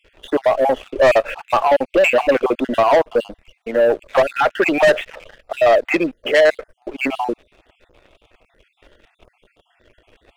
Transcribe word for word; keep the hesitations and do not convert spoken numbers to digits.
do my own, uh, my own thing. I'm going to go do my own thing, you know. So I pretty much uh, didn't care, you know,